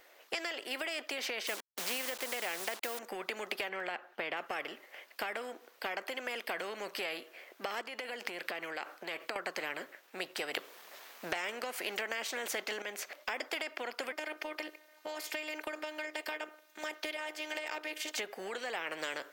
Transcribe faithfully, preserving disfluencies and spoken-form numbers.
എന്നാൽ ഇവിടെ എത്തിയ ശേഷം ജീവിതത്തിന്റെ രണ്ടറ്റവും കൂട്ടിമുട്ടിക്കാനുള്ള പെടാപ്പാടിൽ കടവും കടത്തിനുമേൽ കടവുമൊക്കെയായി ബാധ്യതകൾ തീർക്കാനുള്ള നെട്ടോട്ടത്തിലാണ് മിക്കവരും. ബാങ്ക് ഓഫ് ഇന്റർനാഷണൽ സെറ്റിൽമെന്റ്സ് അടുത്തിടെ പുറത്തുവിട്ട റിപ്പോർട്ടിൽ ഓസ്ട്രേലിയൻ കുടുംബങ്ങളുടെ കടം മറ്റു രാജ്യങ്ങളെ അപേക്ഷിച്ച് കൂടുതലാണെന്നാണ്